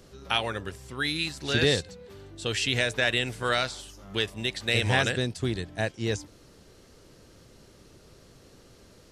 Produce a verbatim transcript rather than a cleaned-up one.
our number three's list. She did. So she has that in for us with Nick's name on it. It has been tweeted at E S P N.